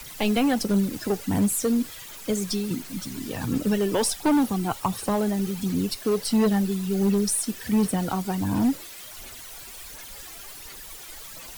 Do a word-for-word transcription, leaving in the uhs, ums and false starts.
Ik denk dat er een groep mensen is die, die um, willen loskomen van de afvallen en die dieetcultuur en die yo-yo-cyclus en af en aan.